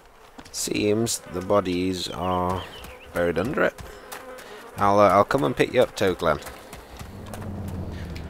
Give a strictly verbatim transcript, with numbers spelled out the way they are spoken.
Seems the bodies are buried under it. I'll uh, I'll come and pick you up, Toadglen.